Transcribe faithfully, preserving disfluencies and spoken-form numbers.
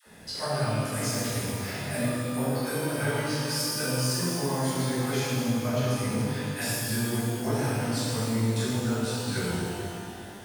It's probably not a place I came. And what uh, a very s- uh, simple answer to your question on budgeting has to do with what happens when we too much do.